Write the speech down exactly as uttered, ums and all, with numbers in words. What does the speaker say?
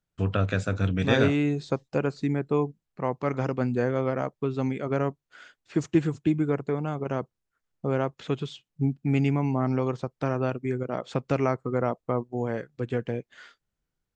छोटा कैसा घर मिलेगा? भाई सत्तर अस्सी में तो प्रॉपर घर बन जाएगा। अगर आपको जमीन, अगर आप फिफ्टी फिफ्टी भी करते हो ना, अगर आप अगर आप सोचो, मिनिमम मान लो, अगर सत्तर हजार भी, अगर आप सत्तर लाख अगर आपका वो है, बजट है,